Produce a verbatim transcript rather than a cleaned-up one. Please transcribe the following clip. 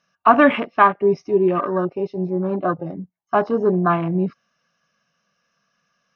Other Hit Factory studio locations remained open, such as in Miami, Florida.